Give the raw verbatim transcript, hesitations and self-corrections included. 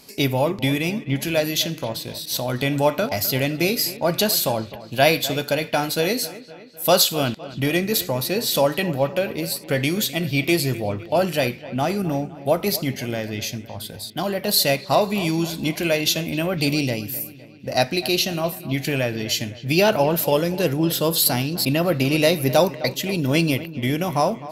evolved during neutralization process? Salt and water, acid and base, or just salt? Right, so the correct answer is first one. During this process, salt and water is produced and heat is evolved. Alright, now you know what is neutralization process. Now let us check how we use neutralization in our daily life. The application of neutralization. We are all following the rules of science in our daily life without actually knowing it. Do you know how?